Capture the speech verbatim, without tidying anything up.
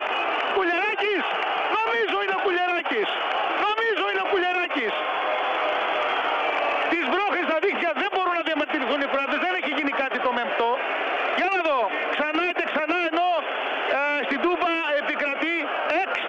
Κουλιεράκης! Νομίζω είναι ο Κουλιεράκης! Νομίζω είναι ο Κουλιεράκης! Τις βρόχες στα δίχτυα δεν μπορούν να διαμαρτυρηθούν οι φράτες, δεν έχει γίνει κάτι το μεμπτό. Για να δω, ξανά και ξανά, ενώ ε, στην Τούμπα επικρατεί εξ